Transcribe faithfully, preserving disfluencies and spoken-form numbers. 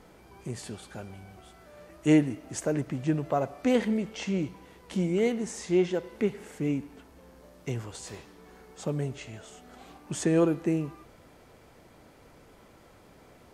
em seus caminhos. Ele está lhe pedindo para permitir que Ele seja perfeito em você. Somente isso. O Senhor ele tem